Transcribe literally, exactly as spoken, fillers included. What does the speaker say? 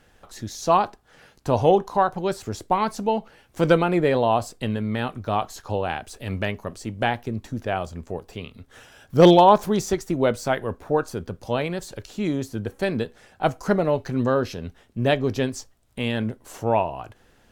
who sought to hold Karplus responsible for the money they lost in the Mount Gox collapse and bankruptcy back in two thousand fourteen. The Law three sixty website reports that the plaintiffs accused the defendant of criminal conversion, negligence, and fraud.